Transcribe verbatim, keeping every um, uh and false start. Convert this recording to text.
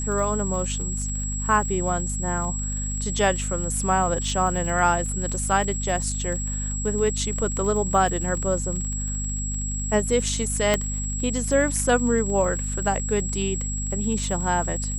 her own emotions, happy ones now, to judge from the smile that shone in her eyes and the decided gesture with which she put the little bud in her bosom, as if she said, "He deserves some reward for that good deed, and he shall have it."